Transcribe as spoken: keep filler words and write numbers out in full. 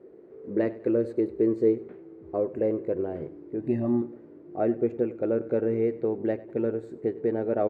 Black colour sketch pen से outline करना है। क्योंकि हम ऑयल पेस्टल कलर कर रहे हैं तो ब्लैक कलर स्केच पेन अगर